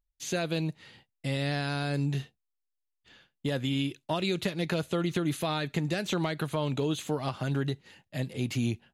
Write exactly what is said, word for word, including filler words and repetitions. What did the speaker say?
seven. And yeah, the Audio-Technica thirty thirty-five condenser microphone goes for one hundred eighty